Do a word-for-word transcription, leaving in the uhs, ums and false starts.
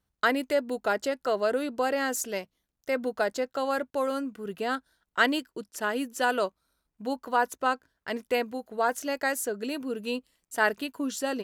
आनी तें बुकाचें कवरूय बरें आसलें तें बुकाचें कवर पळोवन भुरग्यां आनीक उत्साहीत जालो बूक वाचपाक आनी तें बूक वाचलें काय सगलीं भुरगीं सारकीं खूश जालीं.